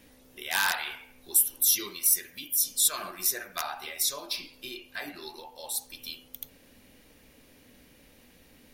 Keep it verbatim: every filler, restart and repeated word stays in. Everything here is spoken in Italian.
Le aree, costruzioni e servizi sono riservate ai soci e ai loro ospiti.